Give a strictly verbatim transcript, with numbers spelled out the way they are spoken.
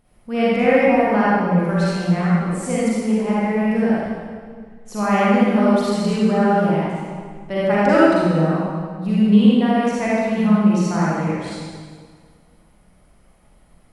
We had very bad luck when we first came out, but since we've had very good. So I am in hopes to do well yet. But if I don't do well, you need not expect to be home these five years.